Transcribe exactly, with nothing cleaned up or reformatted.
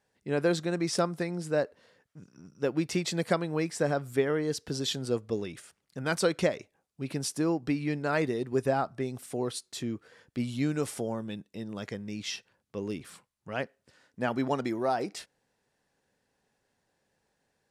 You know, there's going to be some things that that we teach in the coming weeks that have various positions of belief, and that's okay. We can still be united without being forced to be uniform in, in like a niche belief, right? Now, we want to be right.